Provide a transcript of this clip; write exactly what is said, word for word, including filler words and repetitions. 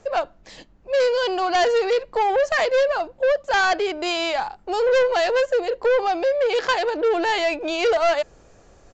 ที่แบบมีเงินดูแลชีวิตกูผู้ชายที่แบบพูดจาดีๆอ่ะมึงรู้ไหมว่าชีวิตกูมันไม่มีใครมาดูแลอย่างนี้เลย